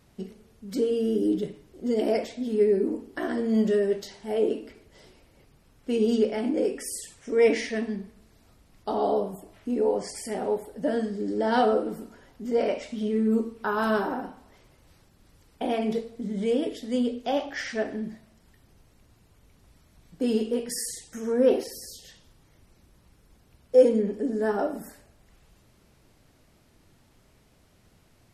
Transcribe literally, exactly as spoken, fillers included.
deed that you undertake be an expression of yourself, the love that you are, and let the action be expressed in love.